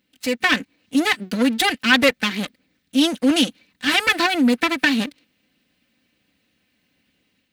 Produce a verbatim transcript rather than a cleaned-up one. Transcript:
ᱪᱮᱛᱟᱱ ᱤᱧᱟᱹᱜ ᱫᱷᱳᱨᱡᱳᱧ ᱟᱫᱮᱫ ᱛᱟᱦᱮᱸᱫ ᱾ ᱤᱧ ᱩᱱᱤ ᱟᱭᱢᱟ ᱫᱷᱟᱣᱤᱧ ᱢᱮᱛᱟᱫᱮ ᱛᱟᱦᱮᱸᱫ